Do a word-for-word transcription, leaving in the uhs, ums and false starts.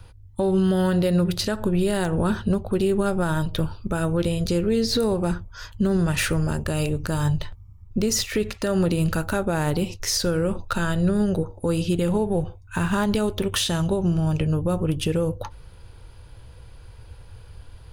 Obumonde nibukira kubyarwa n'okuriibwa abantu ba burengye rw'izooba n'omu mashuuma ga Uganda. Disitulikiti omuri nka Kabale, Kisoro, Kanungu oyihireho bo ahandi aho turikushanga obumonde nibuba burugire okwo.